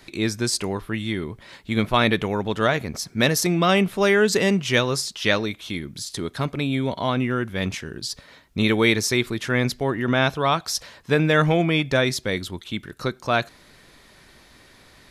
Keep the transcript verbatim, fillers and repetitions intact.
is the store for you. You can find adorable dragons, menacing mind flayers, and jealous jelly cubes to accompany you on your adventures. Need a way to safely transport your math rocks? Then their homemade dice bags will keep your click-clack